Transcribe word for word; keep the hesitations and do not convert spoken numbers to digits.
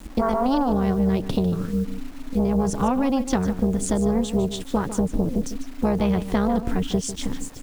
In the meanwhile, night came, and it was already dark when the settlers reached Flotsam Point, where they had found the precious chest.